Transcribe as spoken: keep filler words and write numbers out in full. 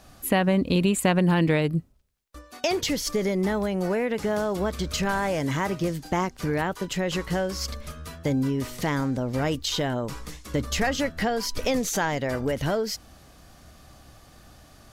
seven eight seven hundred. Interested in knowing where to go, what to try, and how to give back throughout the Treasure Coast? Then you've found the right show. The Treasure Coast Insider with host